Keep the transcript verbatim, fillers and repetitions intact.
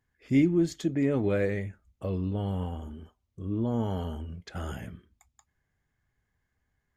He was to be away a long, long time.